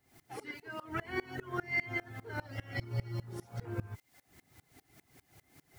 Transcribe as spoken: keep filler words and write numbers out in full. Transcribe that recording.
cigarette with her lips.